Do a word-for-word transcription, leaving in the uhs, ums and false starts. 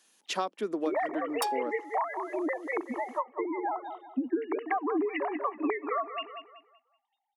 Chapter the one hundred fourth.